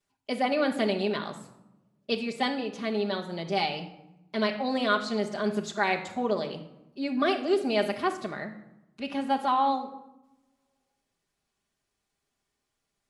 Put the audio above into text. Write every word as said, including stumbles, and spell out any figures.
Is anyone sending emails? If you send me ten emails in a day, and my only option is to unsubscribe totally, you might lose me as a customer because that's all